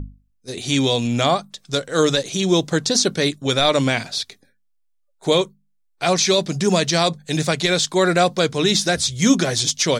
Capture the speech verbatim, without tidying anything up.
that he will not, or that he will participate without a mask. Quote, I'll show up and do my job, and if I get escorted out by police, that's you guys' choice.